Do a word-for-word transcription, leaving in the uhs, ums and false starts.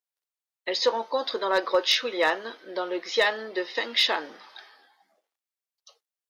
Elle se rencontre dans la grotte Shuilian dans le xian de Fengshan.